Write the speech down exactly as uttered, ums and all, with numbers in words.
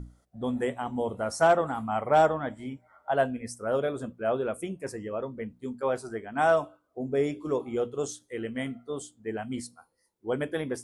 donde amordazaron, amarraron allí al administrador y a los empleados de la finca, se llevaron veintiún cabezas de ganado, un vehículo y otros elementos de la misma. Igualmente la investigación